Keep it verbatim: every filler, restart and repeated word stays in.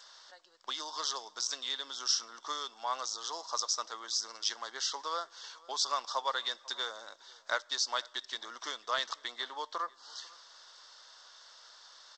Биылғы жыл біздің еліміз үшін үлкен маңызды жыл, Қазақстан тәуелсіздігінің жиырма бес жылдығы. Осыған хабар агенттігі әріптесім айтып кеткенде үлкен дайындықпен келіп отыр.